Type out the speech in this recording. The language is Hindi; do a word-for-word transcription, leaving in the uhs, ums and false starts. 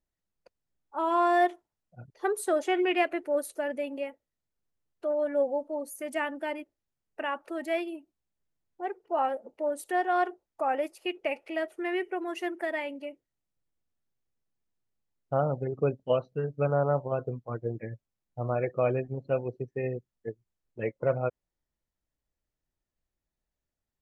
और हम सोशल मीडिया पे पोस्ट कर देंगे तो लोगों को उससे जानकारी प्राप्त हो जाएगी। और पो, पोस्टर और कॉलेज की टेक क्लब्स में भी प्रमोशन कराएंगे। हाँ बिल्कुल, पोस्टर्स बनाना बहुत इम्पोर्टेंट है। हमारे कॉलेज में सब उसी से लाइक प्रभावित।